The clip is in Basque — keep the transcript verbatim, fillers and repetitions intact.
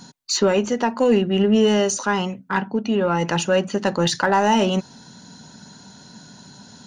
Zuhaitzetako ibilbideez gain, arku-tiroa eta zuhaitzetako eskalada egin daiteke.